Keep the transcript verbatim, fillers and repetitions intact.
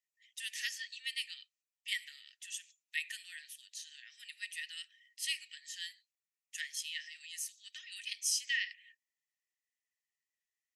就是它是因为那个变得就是被更多人所知，然后你会觉得这个本身转型也很有意思，我倒有点期待。